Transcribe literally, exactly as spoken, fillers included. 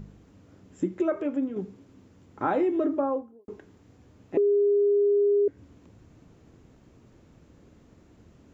Cyclop Avenue, I Merbau Road,